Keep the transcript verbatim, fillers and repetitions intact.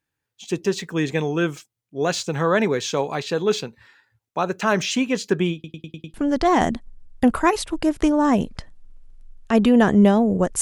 statistically is going to live less than her anyway. So I said, listen, by the time she gets to be from the dead, and Christ will give thee light. I do not know what